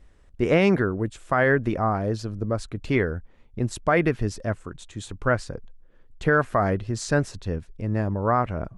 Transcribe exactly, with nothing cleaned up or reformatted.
The anger which fired the eyes of the musketeer, in spite of his efforts to suppress it, terrified his sensitive inamorata